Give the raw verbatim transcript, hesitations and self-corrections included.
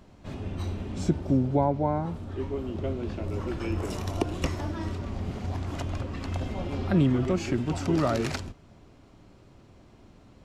是古娃娃。结果你刚才想的是这个。啊，你们都选不出来。